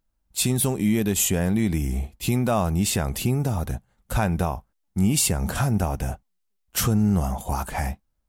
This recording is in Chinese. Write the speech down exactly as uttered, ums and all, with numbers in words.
轻松愉悦的旋律里，听到你想听到的，看到你想看到的，春暖花开。